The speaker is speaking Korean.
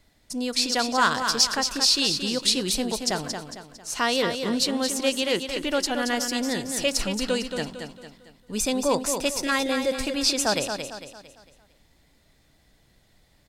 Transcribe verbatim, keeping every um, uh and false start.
뉴욕시장과 제시카 티씨 뉴욕시 위생국장은 사일 음식물 쓰레기를 퇴비로 전환할 수 있는 새 장비 도입 등 위생국 스테튼 아일랜드 퇴비 시설에